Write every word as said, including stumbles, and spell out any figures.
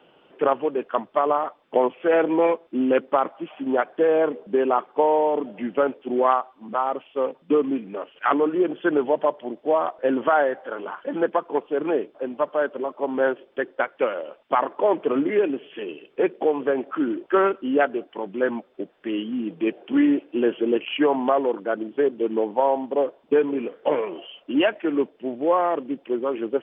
travaux de Kampala concernent les parties signataires de l'accord du vingt-trois mars deux mille neuf. Alors l'U N C ne voit pas pourquoi elle va être là. Elle n'est pas concernée. Elle ne va pas être là comme un spectateur. Par contre, l'U N C est convaincue qu'il y a des problèmes au pays depuis les élections mal organisées de novembre deux mille onze. Il n'y a que le pouvoir du président Joseph